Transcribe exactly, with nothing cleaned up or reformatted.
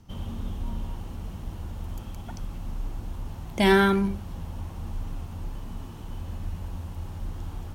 Tam